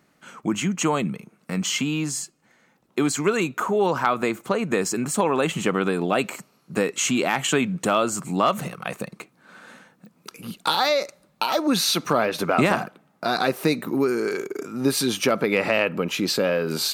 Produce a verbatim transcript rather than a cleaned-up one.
Would you join me? And she's, it was really cool how they've played this, and this whole relationship, I really like that she actually does love him, I think. I I was surprised about yeah. that. I think w- this is jumping ahead when she says,